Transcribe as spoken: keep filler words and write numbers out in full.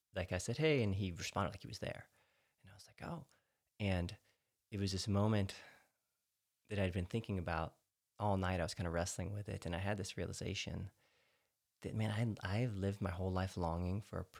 like I said, hey, and he responded like he was there. And I was like, oh. And it was this moment that I'd been thinking about all night. I was kind of wrestling with it. And I had this realization that, man, I, I've lived my whole life longing for